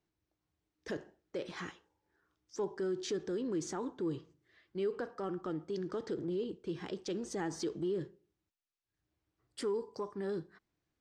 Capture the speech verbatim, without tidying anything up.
Thật tệ hại. Volker chưa tới mười sáu tuổi. Nếu các con còn tin có thượng đế thì hãy tránh ra rượu bia. Chú Wagner,